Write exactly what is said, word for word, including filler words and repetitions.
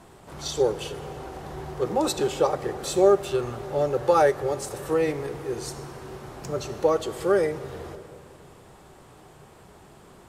absorption. But most of your shock absorption on the bike, once the frame is, once you bought your frame,